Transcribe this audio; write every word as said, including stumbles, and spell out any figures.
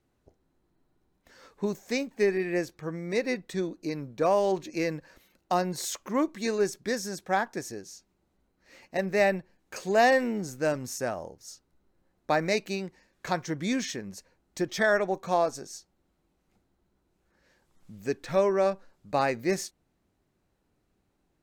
who think that it is permitted to indulge in unscrupulous business practices and then cleanse themselves by making contributions to charitable causes. The Torah, by this